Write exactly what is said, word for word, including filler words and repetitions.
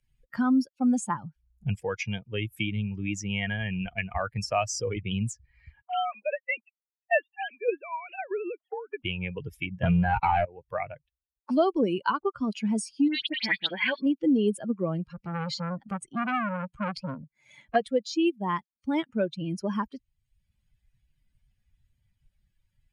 comes from the South. Unfortunately, feeding Louisiana and, and Arkansas soybeans. Um, but I think as time goes on, I really look forward to being able to feed them that Iowa product. Globally, aquaculture has huge potential to help meet the needs of a growing population that's eating more protein. But to achieve that, plant proteins will have to